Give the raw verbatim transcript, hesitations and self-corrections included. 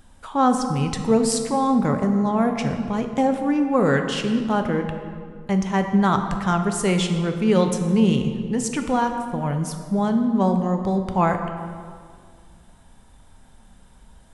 caused me to grow stronger and larger by every word she uttered. And had not the conversation revealed to me Mister Blackthorn's one vulnerable part?